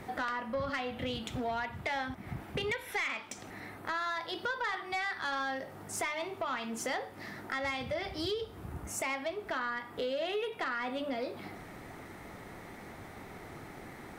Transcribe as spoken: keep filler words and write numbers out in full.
Carbohydrate, water, പിന്നെ fat. ഇപ്പോൾ പറഞ്ഞ സെവൻ പോയിന്റ്സ്, അതായത് ഈ സെവൻ കാ ഏഴ് കാര്യങ്ങൾ